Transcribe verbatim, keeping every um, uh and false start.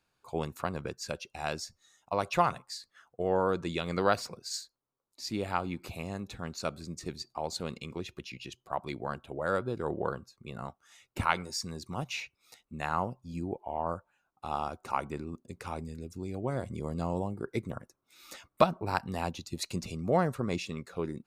in front of it, such as electronics or The Young and the Restless. See how you can turn substantives also in English, but you just probably weren't aware of it or weren't, you know, cognizant as much. Now you are uh, cognitive, cognitively aware, and you are no longer ignorant. But Latin adjectives contain more information encoded